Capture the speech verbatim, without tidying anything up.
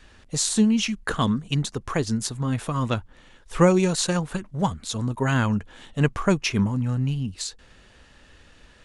As soon as you come into the presence of my father, throw yourself at once on the ground and approach him on your knees.